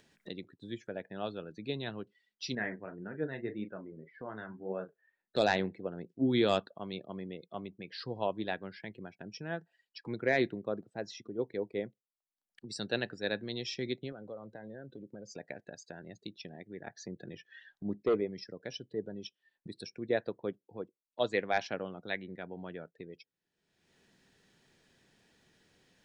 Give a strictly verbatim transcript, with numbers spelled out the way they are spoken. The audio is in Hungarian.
egyébként az ügyfeleknél azzal az igénnyel, hogy csináljunk valami nagyon egyedit, ami még soha nem volt, találjunk ki valami újat, ami, ami még, amit még soha a világon senki más nem csinált, csak amikor eljutunk addig a fázisig, hogy oké, okay, oké, okay, viszont ennek az eredményességét nyilván garantálni nem tudjuk, mert ezt le kell tesztelni, ezt így csinálják világszinten is. Amúgy tévéműsorok esetében is biztos tudjátok, hogy, hogy azért vásárolnak leginkább a magyar tévét.